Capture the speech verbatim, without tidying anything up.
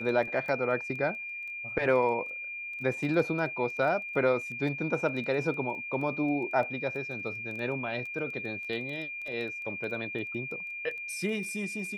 de la caja torácica, Ajá. pero decirlo es una cosa, pero si tú intentas aplicar eso, como ¿cómo tú aplicas eso? Entonces tener un maestro que te enseñe es completamente distinto. Eh, sí, sí, sí, sí,